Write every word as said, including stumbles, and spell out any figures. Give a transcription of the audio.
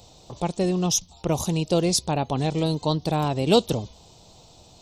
por parte de unos progenitores para ponerlo en contra del otro.